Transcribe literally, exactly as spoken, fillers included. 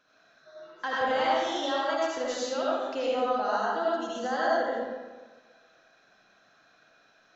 Al proverbi hi ha una expressió que evoca auto utilitzada per